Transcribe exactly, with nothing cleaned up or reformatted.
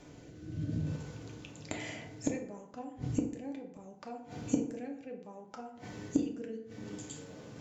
рыбалка игра рыбалка игра рыбалка игры